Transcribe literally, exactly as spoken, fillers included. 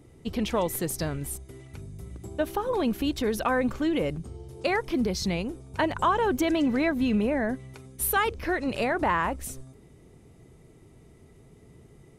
control systems. The following features are included: air conditioning, an auto-dimming rear-view mirror, side curtain airbags,